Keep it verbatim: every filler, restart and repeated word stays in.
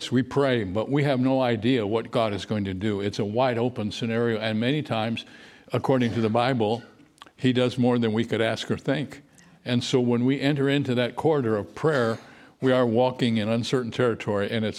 We pray, but we have no idea what God is going to do. It's a wide open scenario, and many times, according to the Bible, he does more than we could ask or think. And so when we enter into that corridor of prayer, we are walking in uncertain territory, and it's